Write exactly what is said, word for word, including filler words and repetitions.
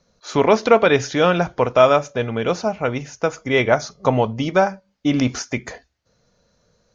Su rostro apareció en las portadas de numerosas revistas griegas como Diva y Lipstick.